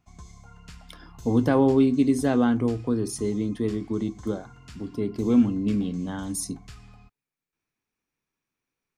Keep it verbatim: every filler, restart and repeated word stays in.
Obutabo obuyigiriza abantu okukozesa ebintu ebiguliddwa buteekebwe mu nnimi ennansi.